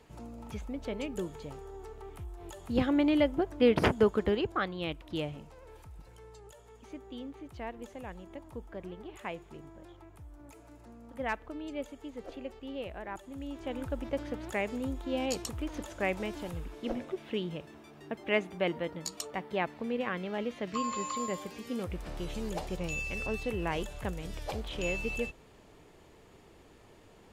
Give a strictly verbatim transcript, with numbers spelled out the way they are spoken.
जिसमें चने डूब जाए। यहाँ मैंने लगभग डेढ़ से दो कटोरी पानी ऐड किया है। इसे तीन से चार विसल आने तक कुक कर लेंगे हाई फ्लेम पर। अगर आपको मेरी रेसिपीज़ अच्छी लगती है और आपने मेरे चैनल को अभी तक सब्सक्राइब नहीं किया है तो प्लीज़ सब्सक्राइब माई चैनल, ये बिल्कुल फ्री है, और प्रेस द बेल बटन ताकि आपको मेरे आने वाले सभी इंटरेस्टिंग रेसिपी की नोटिफिकेशन मिलती रहे। And also like, comment and share with your